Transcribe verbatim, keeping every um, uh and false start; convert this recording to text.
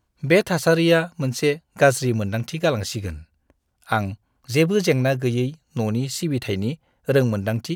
बे थासारिया मोनसे गाज्रि मोन्दांथि गालांसिगोन। आं जेबो जेंना गैयै न'नि सिबिथायनि रोंमोन्दांथि